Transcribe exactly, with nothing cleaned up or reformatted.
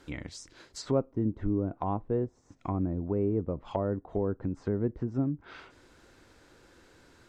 years. Swept into an office on a wave of hardcore conservatism,